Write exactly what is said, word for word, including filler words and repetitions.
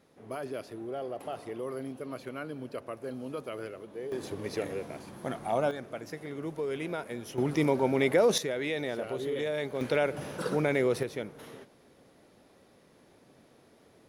vaya a asegurar la paz y el orden internacional en muchas partes del mundo a través de, la, de sus misiones de paz. Bueno, ahora bien, parece que el Grupo de Lima en su último comunicado se aviene a la posibilidad de encontrar una negociación.